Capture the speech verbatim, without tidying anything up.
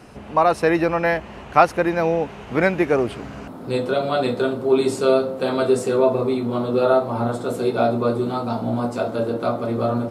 મારા શહેરીજનોને ખાસ કરીને હું વિનંતી કરું છું। નેત્રંગમાં નેત્રંગ પોલીસ તેમજ સેવાભાવી યુવાનો દ્વારા મહારાષ્ટ્ર સહિત આજુબાજુના ગામોમાં ચાલતા જતા પરિવારોને